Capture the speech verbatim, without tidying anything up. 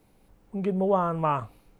มึงกินเมื่อวานมา